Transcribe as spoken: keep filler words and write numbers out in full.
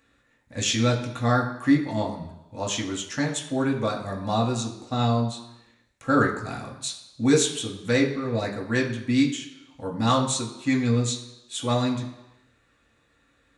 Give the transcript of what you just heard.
as she let the car creep on while she was transported by armadas of clouds, prairie clouds, wisps of vapor like a ribbed beach or mounts of cumulus swelling to